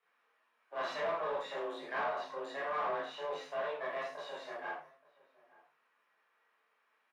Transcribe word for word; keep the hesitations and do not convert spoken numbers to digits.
La seva producció musical es conserva a l'Arxiu Històric d'aquesta societat.